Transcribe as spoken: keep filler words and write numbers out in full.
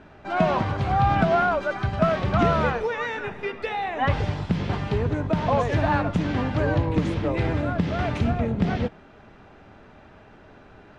Oh, wow, that's a good time. You win if you dance. Everybody oh, trying to break your spirit. Keep it